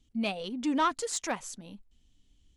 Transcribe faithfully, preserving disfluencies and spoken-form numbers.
Nay, do not distress me.